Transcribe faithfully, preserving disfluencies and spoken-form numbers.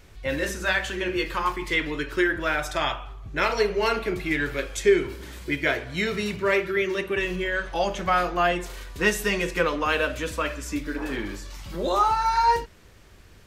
And this is actually going to be a coffee table with a clear glass top. Not only one computer, but two. We've got U V bright green liquid in here, ultraviolet lights. This thing is going to light up just like the Secret of the Ooze. What?